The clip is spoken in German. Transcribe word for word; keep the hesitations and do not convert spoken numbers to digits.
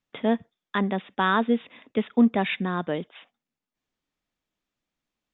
an der Basis des Unterschnabels.